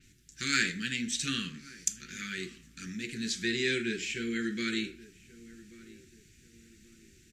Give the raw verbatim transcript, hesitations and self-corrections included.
Hi, my name's Tom. I, I'm making this video to show everybody